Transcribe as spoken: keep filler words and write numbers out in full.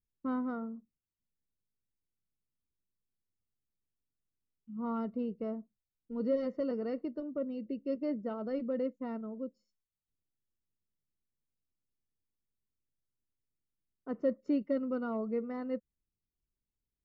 हाँ हाँ। हाँ ठीक है। मुझे ऐसे लग रहा है कि तुम पनीर टिक्के के ज्यादा ही बड़े फैन हो कुछ। अच्छा चिकन बनाओगे, मैंने